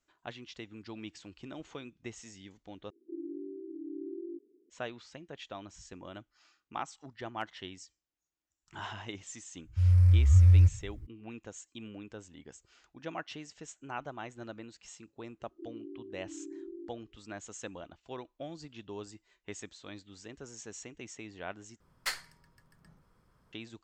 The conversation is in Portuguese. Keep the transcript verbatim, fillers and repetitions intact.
A gente teve um Joe Mixon que não foi decisivo, ponto. Saiu sem touchdown nessa semana, mas o Ja'Marr Chase, ah, esse sim, esse venceu muitas e muitas ligas. O Ja'Marr Chase fez nada mais, nada menos que cinquenta ponto dez pontos nessa semana. Foram onze de doze recepções, duzentas e sessenta e seis jardas e Chase, o